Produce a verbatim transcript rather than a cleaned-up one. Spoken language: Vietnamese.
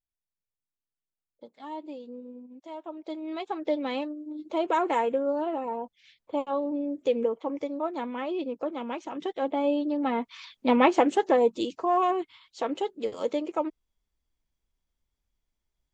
Thực ra thì theo thông tin mấy thông tin mà em thấy báo đài đưa á là theo tìm được thông tin có nhà máy thì có nhà máy sản xuất ở đây, nhưng mà nhà máy sản xuất là chỉ có sản xuất dựa trên cái công